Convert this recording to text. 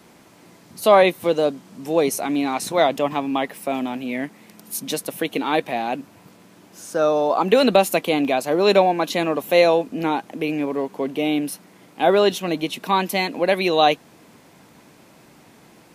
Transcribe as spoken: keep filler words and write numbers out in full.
Sorry for the voice. I mean, I swear I don't have a microphone on here. It's just a freaking iPad. So, I'm doing the best I can, guys. I really don't want my channel to fail, not being able to record games. I really just want to get you content, whatever you like.